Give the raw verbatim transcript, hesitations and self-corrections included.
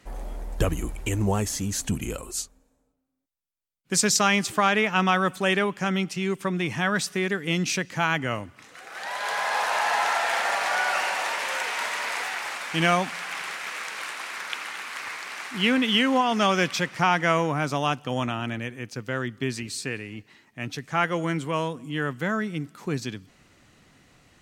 W N Y C Studios. This is Science Friday. I'm Ira Flatow, coming to you from the Harris Theater in Chicago. You know, you, you all know that Chicago has a lot going on, and it, it's a very busy city. And Chicagoans, well, you're very inquisitive.